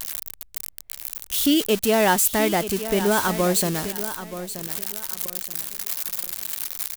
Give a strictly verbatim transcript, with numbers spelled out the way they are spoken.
সি এতিয়া ৰাস্তাৰ দাঁতিত পেলোৱা আৱৰ্জনা